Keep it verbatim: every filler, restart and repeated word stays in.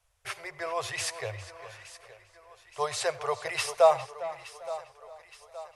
mi bylo ziskem. To jsem pro Krista